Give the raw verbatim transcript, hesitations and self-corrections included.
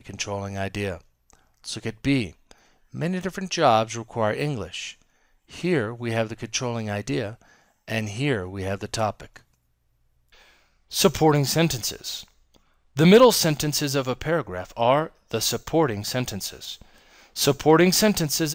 the controlling idea. Let's look at B. Many different jobs require English. Here we have the controlling idea, and here we have the topic. Supporting sentences. The middle sentences of a paragraph are the supporting sentences. Supporting sentences